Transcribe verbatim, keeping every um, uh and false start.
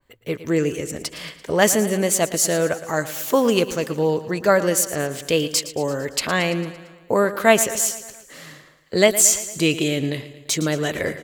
It really isn't. The lessons in this episode are fully applicable regardless of date or time or crisis. Let's dig in to my letter.